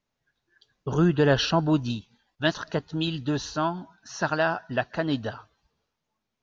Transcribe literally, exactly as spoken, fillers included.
Rue de la Chambaudie, vingt-quatre mille deux cents Sarlat-la-Canéda